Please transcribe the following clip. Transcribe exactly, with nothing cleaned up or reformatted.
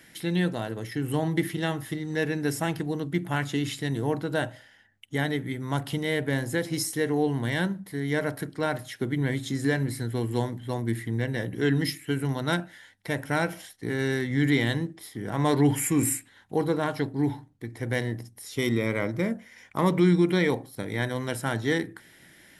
işleniyor galiba. Şu zombi filan filmlerinde sanki bunu bir parça işleniyor. Orada da yani bir makineye benzer hisleri olmayan e, yaratıklar çıkıyor. Bilmiyorum, hiç izler misiniz o zombi, zombi filmlerini? Yani ölmüş sözüm ona, tekrar e, yürüyen e, ama ruhsuz. Orada daha çok ruh temelli şeyli herhalde. Ama duyguda yoksa. Yani onlar sadece